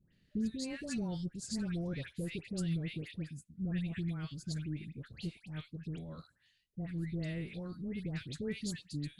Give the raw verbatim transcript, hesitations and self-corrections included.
Usually with a love, it's just kind of more to fake it till you make it, because One Happy Mouth is going to be to just kick out the door every day, or maybe go to your basement to do